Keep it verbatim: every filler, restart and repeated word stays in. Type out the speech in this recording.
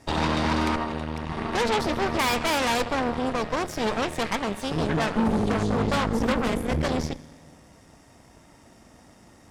这首许富凯带来动听的歌曲，而且还很亲民的，有互动，许多粉丝更是